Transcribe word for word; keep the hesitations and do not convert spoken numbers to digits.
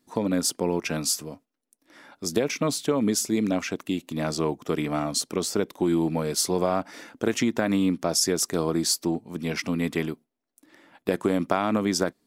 duchovné spoločenstvo. S vďačnosťou myslím na všetkých kňazov, ktorí vám sprostredkujú moje slová prečítaním pastierského listu v dnešnú nedeľu. Ďakujem Pánovi za